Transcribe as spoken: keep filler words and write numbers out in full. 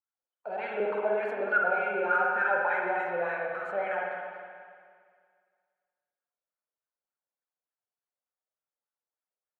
अरे लोग बल्ले से बोलते भाई आज तेरा भाई गाड़ी चलाएगा तो साइड हट।